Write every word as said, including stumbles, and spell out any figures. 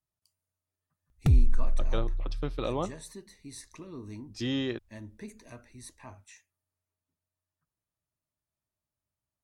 He got بعد كده up, بحط فلفل الوان. adjusted his clothing, دي and picked up his pouch.